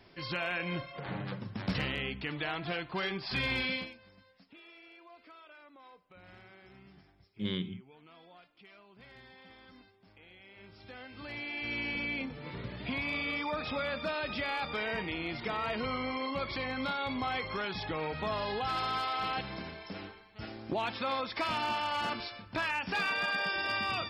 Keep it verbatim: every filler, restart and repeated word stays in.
Zen. Take him down to Quincy. He will cut him open. He mm. will know what killed him instantly. He works with a Japanese guy who looks in the microscope a lot. Watch those cops pass out.